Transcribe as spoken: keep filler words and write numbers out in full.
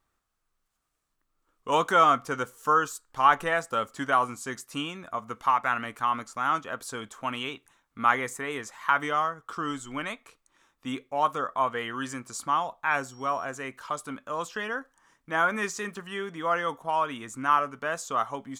Welcome to the first podcast of two thousand sixteen of the Pop Anime Comics Lounge, episode twenty-eight. My guest today is Javier Cruz-Winnick, the author of A Reason to Smile, as well as a custom illustrator. Now, in this interview, the audio quality is not of the best, so I hope you